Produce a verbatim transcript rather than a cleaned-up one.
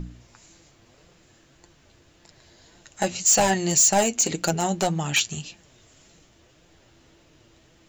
официальный сайт телеканал домашний